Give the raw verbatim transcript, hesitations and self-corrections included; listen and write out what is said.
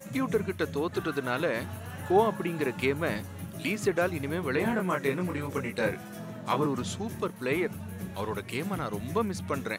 Computer கிட்ட தோத்துட்டதுனால கோ அப்படிங்கிற கேமை லீ செடால் இனிமே விளையாட மாட்டேன்னு முடிவு பண்ணிட்டாரு. அவர் ஒரு சூப்பர் பிளேயர். அவரோட கேமை நான் ரொம்ப மிஸ் பண்றேன்.